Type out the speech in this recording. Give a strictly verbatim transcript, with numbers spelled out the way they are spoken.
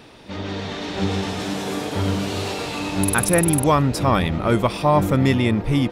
At any one time, over half a million people